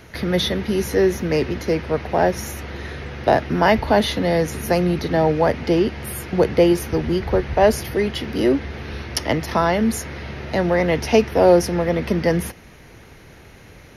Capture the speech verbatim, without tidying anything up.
commission pieces, maybe take requests. But my question is, is I need to know what dates, what days of the week work best for each of you and times. And we're going to take those and we're going to condense